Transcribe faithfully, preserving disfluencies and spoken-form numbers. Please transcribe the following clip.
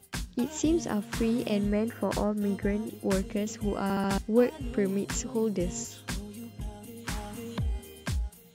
It seems are free and meant for all migrant workers who are work permit holders.